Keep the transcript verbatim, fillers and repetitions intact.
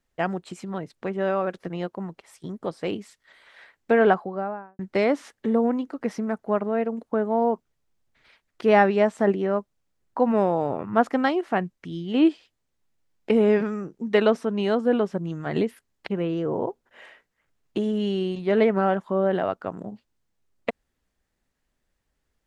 ya muchísimo después, yo debo haber tenido como que cinco o seis, pero la jugaba antes. Lo único que sí me acuerdo era un juego que había salido como más que nada infantil, em, de los sonidos de los animales, creo, y yo le llamaba el juego de la vaca mu.